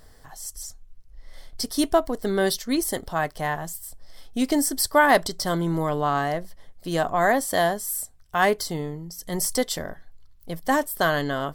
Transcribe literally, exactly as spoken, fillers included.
To keep up with the most recent podcasts, you can subscribe to Tell Me More Live via R S S, iTunes, and Stitcher. If that's not enough,